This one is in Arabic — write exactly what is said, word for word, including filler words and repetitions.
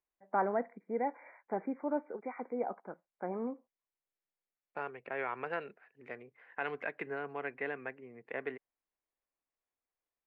معلومات كتيرة، ففي فرص أُتيحت ليّا أكتر، فاهمني؟ فاهمِك أيوه، عامةً يعني أنا متأكد إن أنا المرّة الجاية لمّا آجي نتقابل